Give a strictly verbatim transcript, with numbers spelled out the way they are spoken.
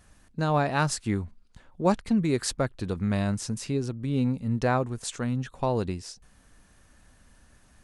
Now I ask you, what can be expected of man since he is a being endowed with strange qualities?